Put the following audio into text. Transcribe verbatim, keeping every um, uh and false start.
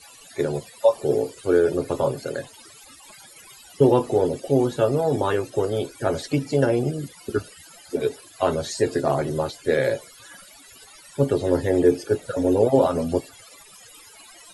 けども、小学校、それのパターンですよね。小学校の校舎の真横に、あの、敷地内に、あの、施設がありまして、もっとその辺で作ったものを、あの、も